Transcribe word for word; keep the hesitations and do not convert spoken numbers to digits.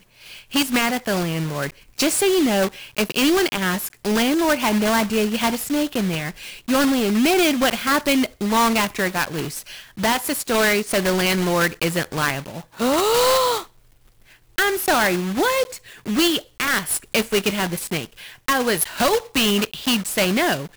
He's mad at the landlord. Just so you know, if anyone asks, landlord had no idea you had a snake in there. You only admitted what happened long after it got loose. That's the story, so the landlord isn't liable. I'm sorry, what? We asked if we could have the snake. I was hoping he'd say no.